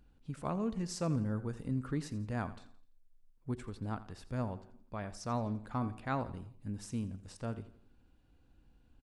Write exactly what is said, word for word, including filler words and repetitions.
He followed his summoner with increasing doubt, which was not dispelled by a solemn comicality in the scene of the study.